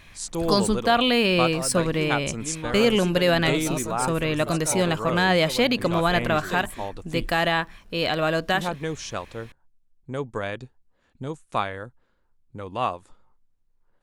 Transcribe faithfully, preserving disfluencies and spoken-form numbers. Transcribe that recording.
consultarle sobre, pedirle un breve análisis sobre lo acontecido en la jornada de ayer y cómo van a trabajar de cara eh, al balotaje. No bread, no fire, no love.